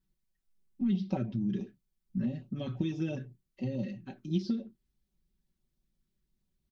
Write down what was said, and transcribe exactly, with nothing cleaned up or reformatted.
uma ditadura, né? Uma coisa, é, isso